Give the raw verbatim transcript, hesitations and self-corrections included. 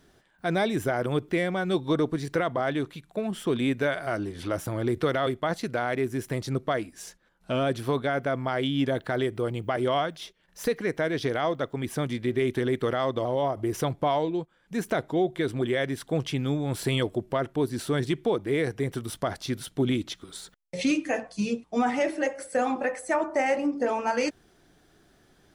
analisaram o tema no grupo de trabalho que consolida a legislação eleitoral e partidária existente no país. A advogada Maíra Caledoni Baiode, secretária-geral da Comissão de Direito Eleitoral da O A B São Paulo, destacou que as mulheres continuam sem ocupar posições de poder dentro dos partidos políticos. Fica aqui uma reflexão para que se altere, então, na lei